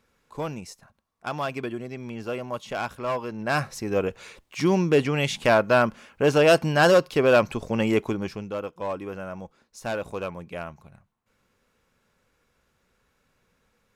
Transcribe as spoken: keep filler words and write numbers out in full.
کن نیستن. اما اگه بدونید این میرزای ما چه اخلاق نحسی داره، جون به جونش کردم، رضایت نداد که برم تو خونه یک کدومشون داره قالی بزنم و سر خودم رو گرم کنم.